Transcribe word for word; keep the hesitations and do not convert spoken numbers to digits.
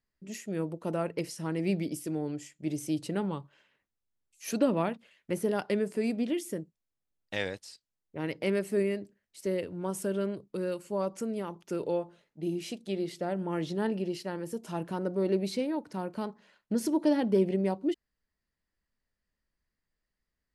Düşmüyor bu kadar efsanevi bir isim olmuş birisi için ama şu da var. Mesela M F Ö'yü bilirsin. Evet. Yani M F Ö'nün işte Masar'ın, e, Fuat'ın yaptığı o değişik girişler, marjinal girişler mesela Tarkan'da böyle bir şey yok. Tarkan nasıl bu kadar devrim yapmış?